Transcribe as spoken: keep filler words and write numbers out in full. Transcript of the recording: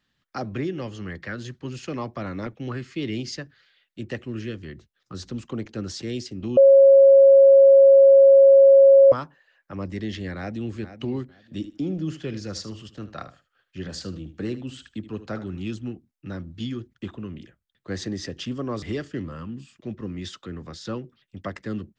abrir novos mercados e posicionar o Paraná como referência em tecnologia verde. Nós estamos conectando a ciência, a indústria, a madeira engenheirada em um vetor de industrialização sustentável, geração de empregos e protagonismo na bioeconomia. Com essa iniciativa, nós reafirmamos o compromisso com a inovação, impactando